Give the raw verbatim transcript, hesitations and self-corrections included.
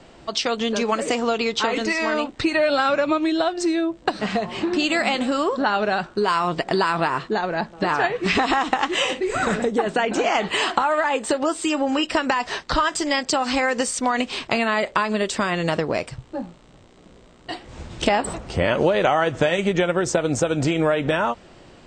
Children, do you want to say hello to your children I do. this morning? Peter and Laura, Mommy loves you. Peter and who? Laura. Laura. Laura. Laura. That's right. Yes, I did. All right, so we'll see you when we come back. Continental hair this morning, and I, I'm going to try on another wig. Kev? Can't wait. All right, thank you, Jennifer. seven seventeen right now.